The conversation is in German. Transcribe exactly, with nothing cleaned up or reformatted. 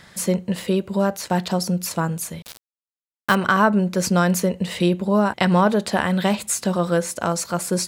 neunzehnten Februar zweitausendzwanzig. Am Abend des neunzehnten Februar ermordete ein Rechtsterrorist aus rassistischen